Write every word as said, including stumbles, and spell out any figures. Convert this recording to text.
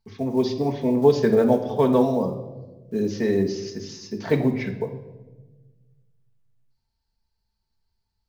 Le fond de veau, sinon, le fond de veau, c'est vraiment prenant. euh, C'est c'est- c'est très goûtu, quoi.